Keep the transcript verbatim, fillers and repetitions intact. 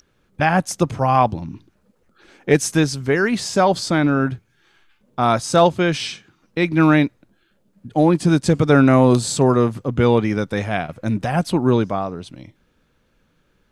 That's the problem. It's this very self-centered, uh, selfish, ignorant, only to the tip of their nose sort of ability that they have. And that's what really bothers me.